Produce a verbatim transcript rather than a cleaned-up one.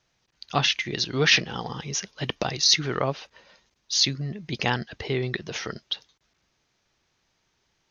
Austria's Russian allies, led by Suvorov, soon began appearing at the front.